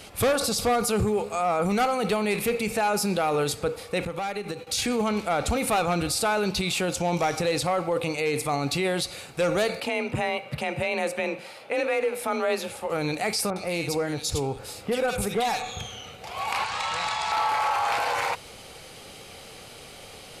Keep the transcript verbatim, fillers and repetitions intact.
First, a sponsor who uh, who not only donated fifty thousand dollars, but they provided the twenty-five hundred styling T-shirts worn by today's hardworking AIDS volunteers. Their Red campaign campaign has been innovative fundraiser for and an excellent AIDS awareness tool. Give it up for the Gap.